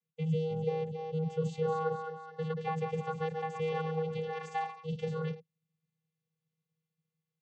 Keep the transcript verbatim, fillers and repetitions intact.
Existe intrusión, es lo que hace que esta oferta sea muy diversa y que sobre